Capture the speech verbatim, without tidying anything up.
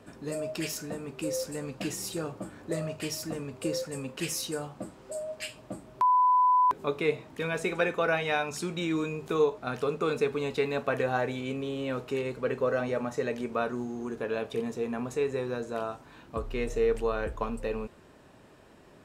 Let me kiss, let me kiss, let me kiss yo. Let me kiss, let me kiss, let me kiss yo. Okay, terima kasih kepada korang yang sudi untuk uh, tonton saya punya channel pada hari ini. Okay, kepada korang yang masih lagi baru dekat dalam channel saya, nama saya Zaif Zaza. Okay, saya buat konten